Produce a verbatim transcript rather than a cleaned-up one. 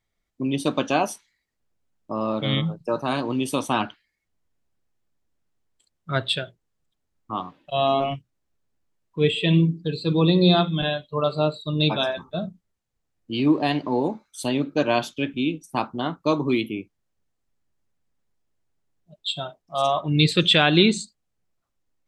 उन्नीस सौ पचास। और हम्म। अ, चौथा है उन्नीस सौ साठ। अच्छा। हाँ। क्वेश्चन फिर से बोलेंगे आप? मैं थोड़ा सा सुन नहीं पाया अच्छा। था। यू एन ओ संयुक्त राष्ट्र की स्थापना कब हुई थी? अच्छा, उन्नीस सौ चालीस।